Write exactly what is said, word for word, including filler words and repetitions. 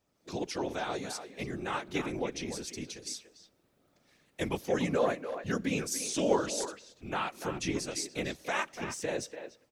cultural values, and you're not giving what Jesus teaches. And before you know it, you're being sourced not from Jesus. And in fact, he says,